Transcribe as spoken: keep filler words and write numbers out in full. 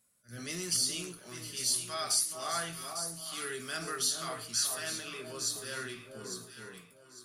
Reminiscing on his past life, he remembers how his family was very poor.